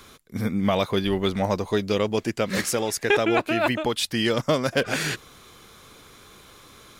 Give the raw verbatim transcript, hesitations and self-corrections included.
mala chodiť vôbec, mohla to chodiť do roboty, tam excelovské tabulky, výpočty, ne.